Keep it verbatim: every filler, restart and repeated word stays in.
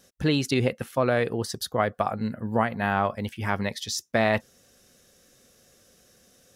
please do hit the follow or subscribe button right now. And if you have an extra spare